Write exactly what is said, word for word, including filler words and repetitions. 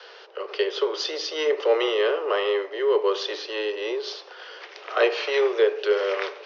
Okay, so C C A for me, uh, my view about C C A is, I feel that uh,